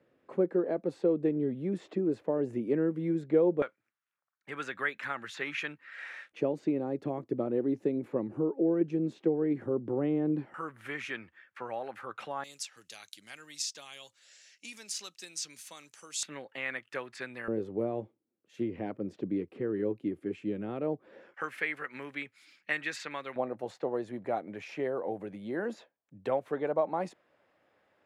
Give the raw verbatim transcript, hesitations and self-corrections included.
quicker episode than you're used to as far as the interviews go, but it was a great conversation. Chelsea and I talked about everything from her origin story, her brand, her vision for all of her clients, her documentary style, even slipped in some fun personal anecdotes in there as well. She happens to be a karaoke aficionado, her favorite movie, and just some other wonderful stories we've gotten to share over the years. Don't forget about my